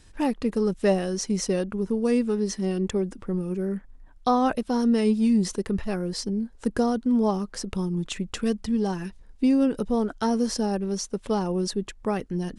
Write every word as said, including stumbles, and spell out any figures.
"Practical affairs," he said, with a wave of his hand toward the promoter, "are, if I may use the comparison, the garden walks upon which we tread through life, viewing upon either side of us the flowers which brighten that